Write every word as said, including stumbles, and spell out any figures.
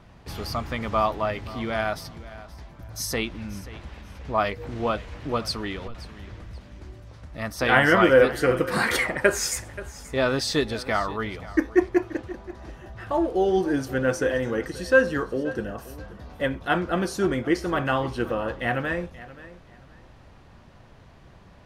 This was something about like you ask Satan like what what's real. And Satan's I remember like, that episode of the podcast. Yeah, this shit just got real. How old is Vanessa anyway? Because she says you're old enough. And I'm, I'm assuming, based on my knowledge of uh, anime,